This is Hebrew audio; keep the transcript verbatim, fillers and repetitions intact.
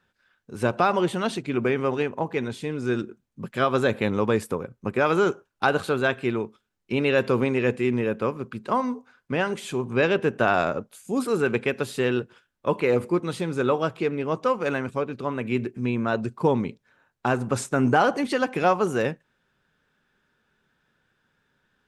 זה הפעם הראשונה שכאילו באים ואומרים, אוקיי, נשים זה בקרב הזה, כן, לא בהיסטוריה. בקרב הזה, עד עכשיו זה היה כאילו, היא נראית טוב, היא נראית, היא נראית טוב, ופתאום מיאנג שוברת את הדפוס הזה בקטע של, אוקיי, האבקות נשים זה לא רק כי הן נראות טוב, אלא הן יכולות לתרום נגיד מימד קומי. אז בסטנדרטים של הקרב הזה,